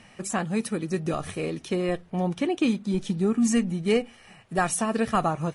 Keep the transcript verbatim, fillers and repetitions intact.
صنهای تولید داخل که ممکنه که یکی دو روز دیگه در صدر خبرها